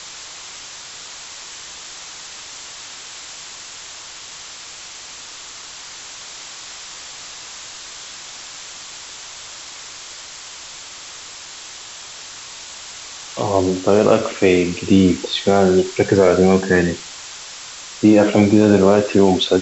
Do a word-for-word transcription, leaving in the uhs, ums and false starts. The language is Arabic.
اه انت ايه رأيك في الجديد؟ اشمعنى بتركز على القديم تاني؟ في أفلام جديدة دلوقتي ومسلسلات